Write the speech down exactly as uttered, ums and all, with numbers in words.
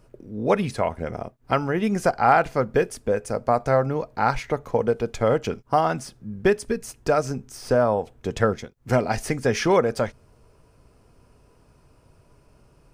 What are you talking about? I'm reading the ad for BitsBits about our new Astra Coated detergent. Hans, BitsBits doesn't sell detergent. Well, I think they should. It's a